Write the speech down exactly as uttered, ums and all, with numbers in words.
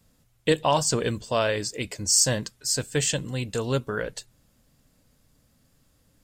It also implies a consent sufficiently deliberate.